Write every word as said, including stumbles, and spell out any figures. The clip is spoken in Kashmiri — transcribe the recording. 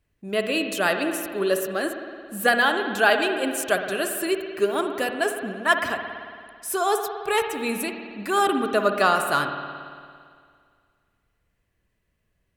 مےٚ گٔیۍ ڈرایونگ سکولس منٛز زنانہٕ ڈرایونگ انسٹرکٹرس سۭتۍ کٲم کرنس نكہت۔ سۄ ٲس پرٛیتھ وز غیر متوقع آسان۔